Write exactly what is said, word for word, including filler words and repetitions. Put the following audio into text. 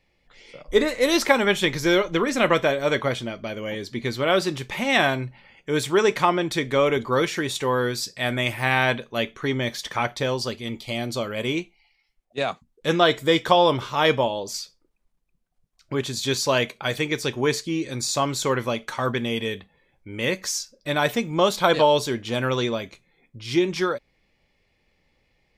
So. It it is kind of interesting because the, the reason I brought that other question up, by the way, is because when I was in Japan, it was really common to go to grocery stores and they had like pre-mixed cocktails like in cans already. Yeah. And like they call them highballs, which is just like, I think it's like whiskey and some sort of like carbonated mix. And I think most highballs yeah. are generally like ginger